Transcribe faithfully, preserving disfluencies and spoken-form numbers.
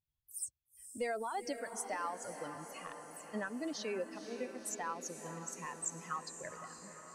There are a lot of different styles of women's hats, and I'm going to show you a couple of different styles of women's hats and how to wear them.